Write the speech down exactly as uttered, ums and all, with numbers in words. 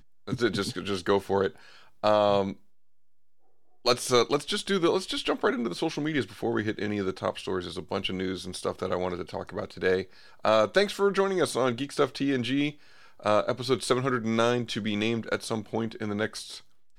just just go for it. Um, let's uh, let's just do the let's just jump right into the social medias before we hit any of the top stories. There's a bunch of news and stuff that I wanted to talk about today. Uh, thanks for joining us on Geek Stuff T N G, uh, episode seven hundred nine, to be named at some point in the next